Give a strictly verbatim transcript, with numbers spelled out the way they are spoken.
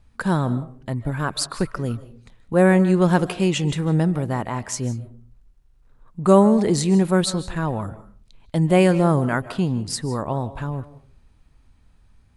Come, and perhaps quickly, wherein you will have occasion to remember that axiom. Gold is universal power, and they alone are kings who are all powerful.